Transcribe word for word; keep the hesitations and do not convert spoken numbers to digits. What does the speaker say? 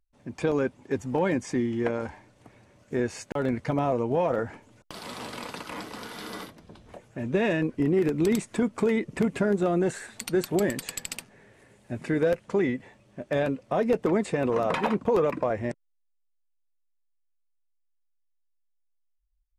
until it, its buoyancy uh, is starting to come out of the water. And then you need at least two cleat, two turns on this, this winch and through that cleat. And I get the winch handle out. You can pull it up by hand.